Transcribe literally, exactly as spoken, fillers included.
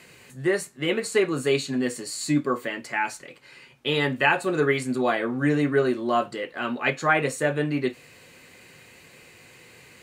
This, the image stabilization in this is super fantastic, and that's one of the reasons why I really, really loved it. Um, I tried a seventy to